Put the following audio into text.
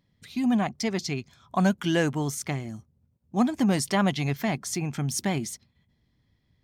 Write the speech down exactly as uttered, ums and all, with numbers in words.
human activity on a global scale. One of the most damaging effects seen from space